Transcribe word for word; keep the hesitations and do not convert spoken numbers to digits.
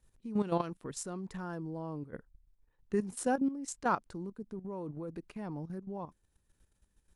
He went on for some time longer, then suddenly stopped to look at the road where the camel had walked.